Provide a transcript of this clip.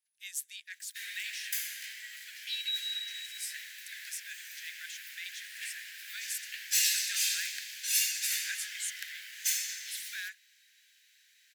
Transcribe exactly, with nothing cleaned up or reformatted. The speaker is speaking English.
is the explanation of the meaning of what Jesus said. Take a listen to J. Gresham Machen, who said, Christ died, that's history, fact,